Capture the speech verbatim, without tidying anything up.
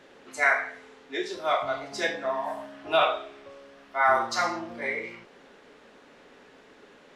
Kiểm tra nếu trường hợp là cái chân nó ngập vào trong cái